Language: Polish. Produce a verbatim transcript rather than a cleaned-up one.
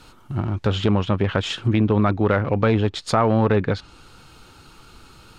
też gdzie można wjechać windą na górę, obejrzeć całą Rygę.